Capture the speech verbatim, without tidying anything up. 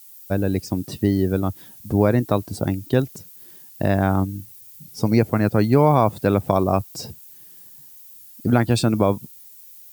eller liksom tvivel, då är det inte alltid så enkelt. Eh, som erfarenhet har jag haft i alla fall att ibland kan jag känna bara,